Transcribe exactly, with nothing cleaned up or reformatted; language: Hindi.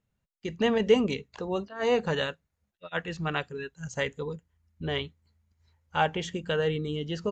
कितने में देंगे? तो बोलता है एक हजार। तो आर्टिस्ट मना कर देता है साइड कवर, नहीं, आर्टिस्ट की कदर ही नहीं है। जिसको